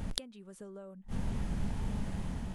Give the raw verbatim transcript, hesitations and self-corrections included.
Genji was alone.